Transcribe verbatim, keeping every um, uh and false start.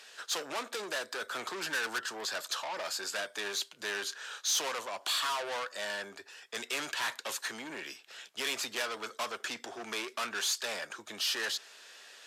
So one thing that the conclusionary rituals have taught us is that there's there's sort of a power and an impact of community, getting together with other people who may understand, who can share